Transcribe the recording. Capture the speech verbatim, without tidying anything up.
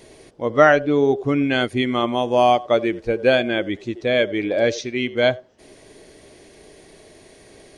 وبعد، كنا فيما مضى قد ابتدأنا بكتاب الأشربة،